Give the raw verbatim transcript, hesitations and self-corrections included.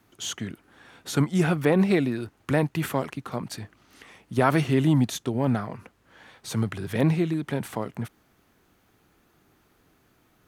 skyld, som I har vanhelliget blandt de folk, I kom til. Jeg vil hellige mit store navn, som er blevet vanhelliget blandt folkene.